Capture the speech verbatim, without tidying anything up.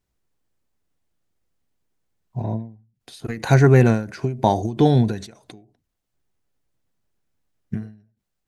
哦，所以它是为了出于保护动物的角度。嗯。